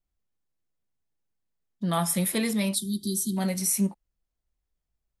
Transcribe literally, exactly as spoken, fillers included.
Nossa, infelizmente, eu tô semana de cinco.